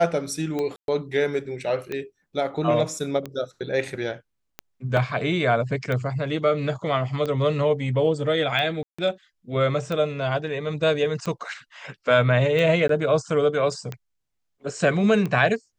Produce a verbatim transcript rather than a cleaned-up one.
تمثيل واخراج جامد ومش عارف ايه، لا كله اه نفس المبدأ في الاخر يعني. ده حقيقي على فكرة. فاحنا ليه بقى بنحكم على محمد رمضان ان هو بيبوظ الرأي العام وكده، ومثلا عادل امام ده بيعمل سكر؟ فما هي هي ده بيأثر وده بيأثر. بس عموما انت عارف،